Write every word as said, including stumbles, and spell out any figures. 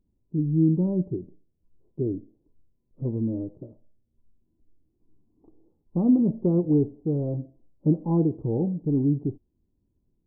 the United States of America. I'm going to start with uh, an article. I'm going to read this